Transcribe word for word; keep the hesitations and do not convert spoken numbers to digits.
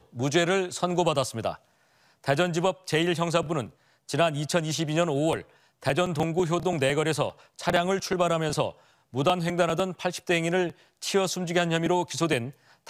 무죄를 선고받았습니다. 대전지법 제일 형사부는 지난 이천이십이 년 오월 대전 동구 효동 내거리에서 차량을 출발하면서 무단 횡단하던 팔십 대 행인을 치어 숨지게 한 혐의로 기소된